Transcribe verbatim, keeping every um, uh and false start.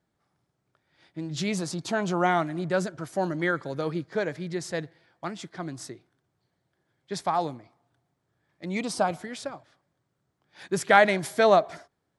And Jesus, he turns around and he doesn't perform a miracle, though he could have. He just said, why don't you come and see? Just follow me. And you decide for yourself. This guy named Philip,